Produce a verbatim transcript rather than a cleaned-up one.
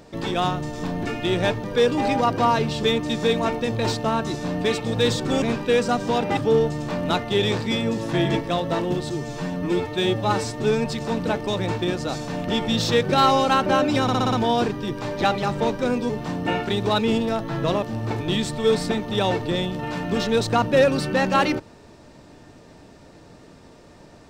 De ré pelo rio abaixo, vente veio uma tempestade, fez tudo escuro, correnteza forte vou naquele rio feio e caudaloso. Lutei bastante contra a correnteza e vi chegar a hora da minha morte, já me afogando, cumprindo a minha dor. Nisto eu senti alguém dos meus cabelos pegar e